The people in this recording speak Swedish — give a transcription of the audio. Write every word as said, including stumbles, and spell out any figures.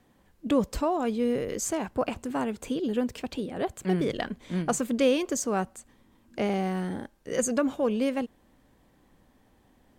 Då tar ju Säpo ett varv till runt kvarteret med mm. bilen. Mm. Alltså för det är inte så att... Eh, alltså de håller ju väl...